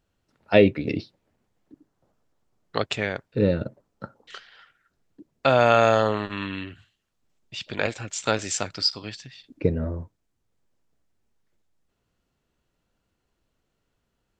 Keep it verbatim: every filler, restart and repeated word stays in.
Eigentlich. Okay. Ja. Ähm, Ich bin älter als dreißig, sagtest du richtig? Genau.